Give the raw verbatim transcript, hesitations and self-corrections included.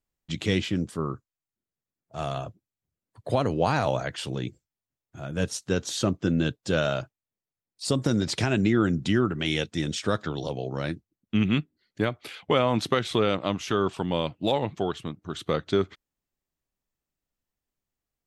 education for uh, quite a while, actually. Uh, that's that's something that uh, something that's kind of near and dear to me at the instructor level, right? Mm-hmm. Yeah. Well, and especially, I'm sure from a law enforcement perspective,